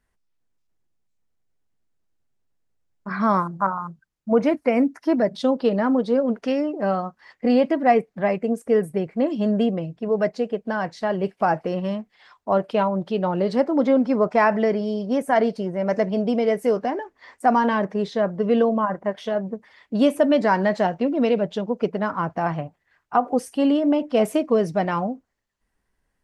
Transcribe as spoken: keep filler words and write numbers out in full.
हाँ हाँ। मुझे टेंथ के बच्चों के ना, मुझे उनके क्रिएटिव राइटिंग स्किल्स देखने हिंदी में, कि वो बच्चे कितना अच्छा लिख पाते हैं और क्या उनकी नॉलेज है। तो मुझे उनकी वोकैबलरी, ये सारी चीजें, मतलब हिंदी में जैसे होता है ना, समानार्थी शब्द, विलोमार्थक शब्द, ये सब मैं जानना चाहती हूँ कि मेरे बच्चों को कितना आता है। अब उसके लिए मैं कैसे क्विज बनाऊं?